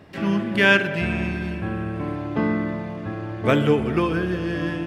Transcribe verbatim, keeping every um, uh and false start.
نون گردی و لؤلؤه